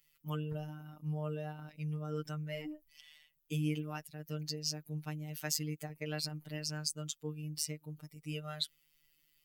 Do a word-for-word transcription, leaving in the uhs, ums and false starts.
molt, molt innovador també, i l'altre doncs, és acompanyar i facilitar que les empreses doncs, puguin ser competitives